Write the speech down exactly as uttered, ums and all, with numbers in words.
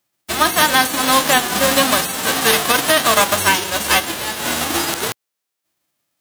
Pirmiausia, nes manau, kad jaunimas turi kurti Europos Sąjungos ateitį.